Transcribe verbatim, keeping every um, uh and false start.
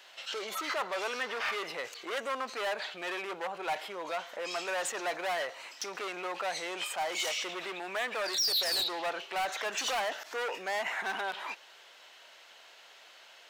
तो इसी का बगल में जो केज है, ये दोनों पेयर मेरे लिए बहुत लाखी होगा, मतलब ऐसे लग रहा है, क्योंकि इन लोगों का हेल्थ, साइज, एक्टिविटी, मूवमेंट और इससे पहले दो बार क्लच कर चुका है, तो मैं